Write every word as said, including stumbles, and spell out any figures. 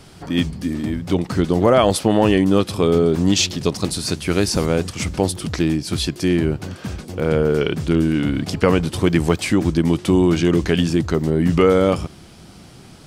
Et, et, donc, donc voilà, en ce moment il y a une autre euh, niche qui est en train de se saturer, ça va être je pense toutes les sociétés euh, euh, de, qui permettent de trouver des voitures ou des motos géolocalisées comme Uber.